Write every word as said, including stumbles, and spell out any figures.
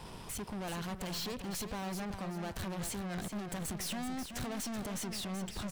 c'est qu'on va la rattacher. Donc c'est par exemple quand on va traverser une, une intersection, traverser une intersection,